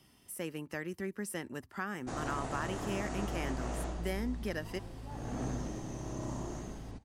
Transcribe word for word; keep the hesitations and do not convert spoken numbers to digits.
saving thirty-three percent with Prime on all body care and candles. Then get a fifty